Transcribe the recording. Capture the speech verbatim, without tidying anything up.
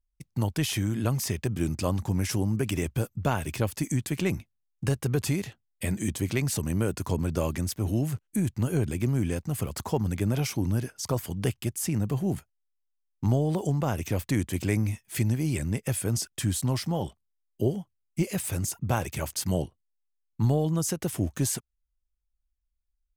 I nitten åttisju lanserte Brundtland-kommisjonen begrepet bærekraftig utvikling. Dette betyr en utvikling som imøtekommer dagens behov uten å ødelegge mulighetene for at kommende generasjoner skal få dekket sine behov. Målet om bærekraftig utvikling finner vi igjen i F N's tusenårsmål og i F N's bærekraftsmål. Målene setter fokus